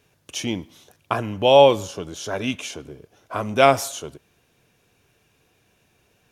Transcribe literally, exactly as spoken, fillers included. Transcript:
چین انباز شده، شریک شده، همدست شده.